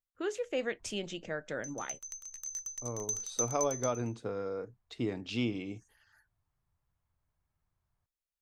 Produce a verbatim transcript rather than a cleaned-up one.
Who's your favorite T N G character and why? Oh, so how I got into T N G